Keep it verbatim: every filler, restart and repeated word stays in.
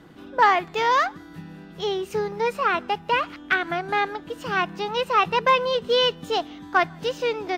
বলতো এই সুন্দর শাড়িটা আমার মামাকে শাড়ির সঙ্গে শাড়িটা বানিয়ে দিয়েছে, কত সুন্দর